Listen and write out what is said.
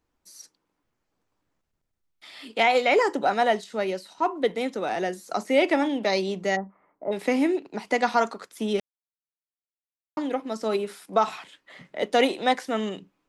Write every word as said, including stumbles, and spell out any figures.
يعني العيلة هتبقى ملل شوية، صحاب الدنيا بتبقى ألذ، أصل هي كمان بعيدة آآ فاهم، محتاجة حركة كتير، نروح مصايف، بحر، الطريق maximum